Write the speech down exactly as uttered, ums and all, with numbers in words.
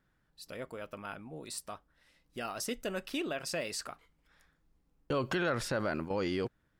Sitten on joku, jota mä en muista. Ja sitten on Killer seitsemän. Joo, Killer seitsemän voi ju.